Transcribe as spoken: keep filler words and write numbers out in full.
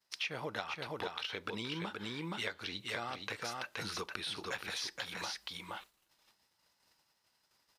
čeho dát čeho potřebným, potřebným, jak říká, jak říká text, text z dopisu efeským.